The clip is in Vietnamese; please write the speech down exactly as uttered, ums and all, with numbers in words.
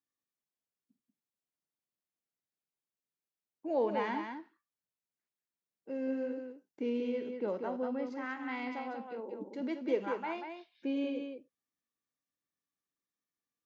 Cũng ổn á. Ừ, thì, kiểu, tao vừa mới sang này, xong rồi, kiểu, chưa biết tiếng lắm ấy. Vì